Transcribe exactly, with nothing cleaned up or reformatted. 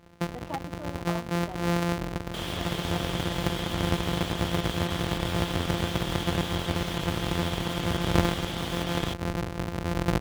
the capital of Senegal.